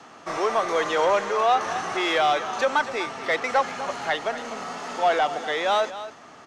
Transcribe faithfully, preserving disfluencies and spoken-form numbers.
Với mọi người nhiều hơn nữa thì uh, trước mắt thì cái TikTok Khánh vẫn gọi là một cái uh,